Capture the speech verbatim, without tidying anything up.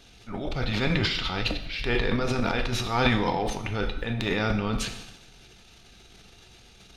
Wenn Opa die Wände streicht, stellt er immer sein altes Radio auf und hört N D R neunzig.